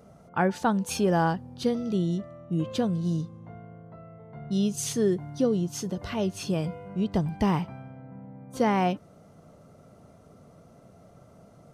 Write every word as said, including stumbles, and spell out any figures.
而放弃了真理与正义。一次又一次的派遣与等待，在